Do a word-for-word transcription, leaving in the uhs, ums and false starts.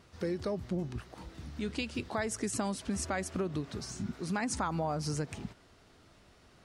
respeito ao público. E o que, que, quais que são os principais produtos? Os mais famosos aqui?